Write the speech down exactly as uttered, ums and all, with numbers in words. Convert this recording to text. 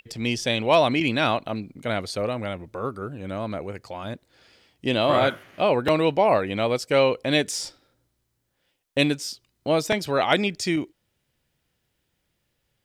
to me saying, well, I'm eating out. I'm going to have a soda. I'm going to have a burger. You know, I'm at with a client, you know, right. I, oh, we're going to a bar, you know, let's go. And it's, and it's one of those things where I need to,